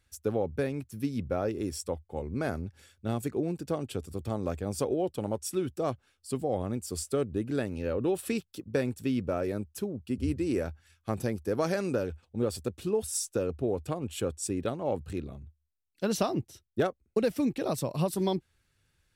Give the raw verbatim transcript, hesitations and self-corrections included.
Det var Bengt Wiberg i Stockholm, men när han fick ont i tandköttet och tandläkaren sa åt honom att sluta så var han inte så stöddig längre och då fick Bengt Wiberg en tokig idé. Han tänkte, vad händer om jag sätter plåster på tandköttsidan av prillan? Är det sant? Ja. Och det funkar alltså? Alltså man